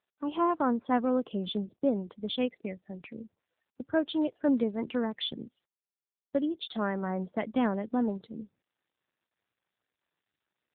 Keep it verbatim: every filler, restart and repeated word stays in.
I have on several occasions been to the Shakespeare country, approaching it from different directions, but each time I am set down at Leamington.